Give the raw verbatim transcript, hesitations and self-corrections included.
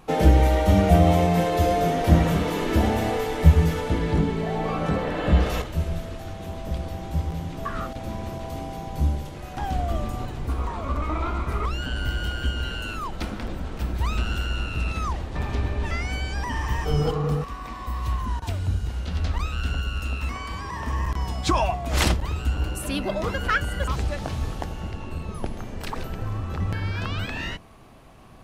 See what all the fast